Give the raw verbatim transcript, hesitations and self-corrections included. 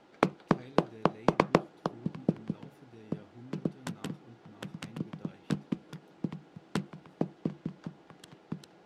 Teile der Leybucht wurden im Laufe der Jahrhunderte nach und nach eingedeicht.